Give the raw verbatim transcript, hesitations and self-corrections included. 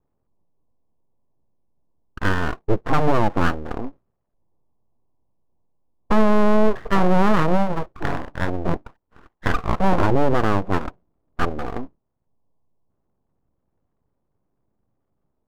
아, 이탈리아에서 왔나요? 음, 아니요, 아닌 것 같아요. 아닌 것 같아요. 아, 어느 나라에서 왔나요?